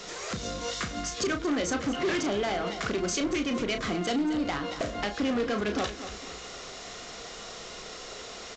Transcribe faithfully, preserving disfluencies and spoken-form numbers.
스티로폼에서 부표를 잘라요. 그리고 심플 딤플에 반장입니다. 아크릴 물감으로 덮